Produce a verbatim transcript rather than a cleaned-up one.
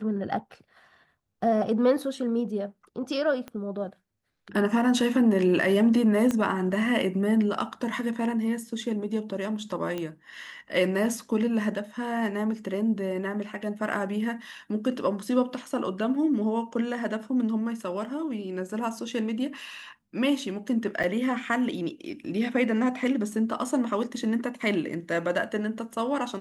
من الاكل، آه، ادمان سوشيال ميديا. انت ايه رأيك في الموضوع ده؟ انا فعلا شايفه ان الايام دي الناس بقى عندها ادمان لاكتر حاجه فعلا هي السوشيال ميديا بطريقه مش طبيعيه. الناس كل اللي هدفها نعمل ترند، نعمل حاجه نفرقع بيها. ممكن تبقى مصيبه بتحصل قدامهم وهو كل هدفهم ان هم يصورها وينزلها على السوشيال ميديا. ماشي، ممكن تبقى ليها حل، يعني ليها فايده انها تحل، بس انت اصلا ما حاولتش ان انت تحل، انت بدأت ان انت تصور عشان